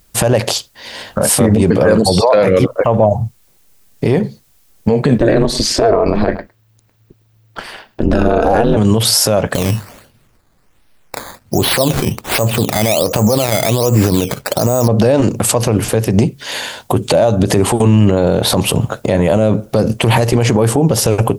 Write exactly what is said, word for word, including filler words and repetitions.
فلكي. أكيد ممكن فبيبقى تلاقي نص الموضوع السعر اكيد ولا حاجة. طبعا. ايه؟ ممكن تلاقي نص السعر ولا حاجة. ده اقل من نص السعر كمان. والسامسونج سامسونج انا طب انا انا راضي ذمتك، انا مبدئيا الفتره اللي فاتت دي كنت قاعد بتليفون آه، سامسونج. يعني انا ب- طول حياتي ماشي بايفون، بس انا كنت